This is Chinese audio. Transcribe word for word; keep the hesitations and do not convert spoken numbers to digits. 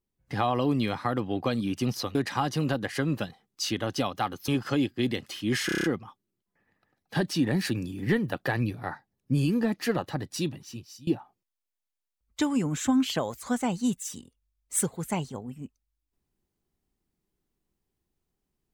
跳楼女孩的五官已经损毁，查清她的身份起到较大的作用。你可以给点提示吗？她既然是你认的干女儿，你应该知道她的基本信息啊。周勇双手搓在一起，似乎在犹豫。